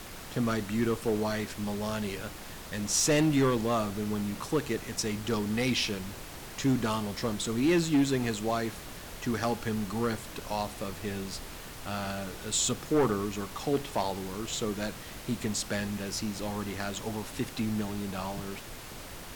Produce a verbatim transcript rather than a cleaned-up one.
to my beautiful wife, Melania, and send your love. And when you click it, it's a donation to Donald Trump. So he is using his wife to help him grift off of his uh, supporters or cult followers so that he can spend, as he's already has, over fifty million dollars